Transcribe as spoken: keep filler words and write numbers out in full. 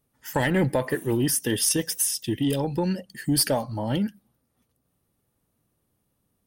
Rhino Bucket released their sixth studio album, Who's Got Mine?